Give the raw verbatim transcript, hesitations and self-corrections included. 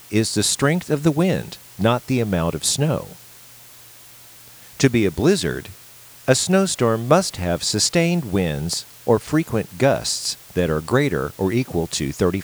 is the strength of the wind, not the amount of snow. To be a blizzard, a snowstorm must have sustained winds or frequent gusts that are greater or equal to thirty